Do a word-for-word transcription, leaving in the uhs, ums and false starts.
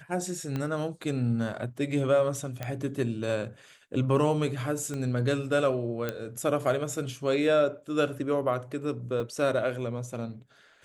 حاسس ان انا ممكن اتجه بقى مثلا في حتة ال- البرامج. حاسس ان المجال ده لو اتصرف عليه مثلا شوية تقدر تبيعه بعد كده ب- بسعر اغلى مثلا.